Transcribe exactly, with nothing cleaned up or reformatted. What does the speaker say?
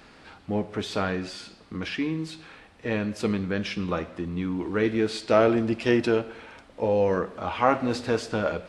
more precise machines, and some invention like the new radius dial indicator or a hardness tester, a